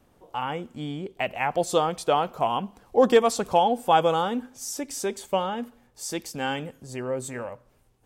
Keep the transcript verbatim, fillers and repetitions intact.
I E at apple sox dot com or give us a call five oh nine, six six five, six nine zero zero.